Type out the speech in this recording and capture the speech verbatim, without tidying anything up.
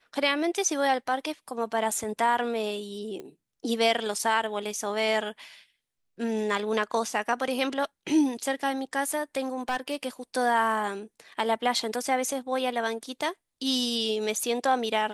Generalmente si voy al parque es como para sentarme y, y ver los árboles o ver mm, alguna cosa. Acá, por ejemplo, cerca de mi casa tengo un parque que justo da mm, a la playa, entonces a veces voy a la banquita y me siento a mirar